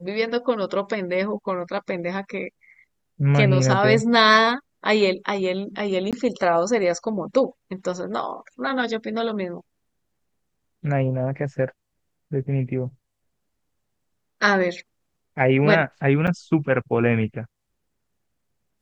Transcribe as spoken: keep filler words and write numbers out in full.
viviendo con otro pendejo, con otra pendeja que, que no sabes Imagínate. nada, ahí el, ahí el, ahí el infiltrado serías como tú. Entonces, no, no, no, yo opino lo mismo. No hay nada que hacer, definitivo. A ver, Hay bueno, una, hay una súper polémica.